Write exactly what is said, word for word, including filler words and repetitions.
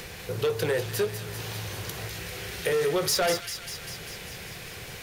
دوت نت. ويب سايت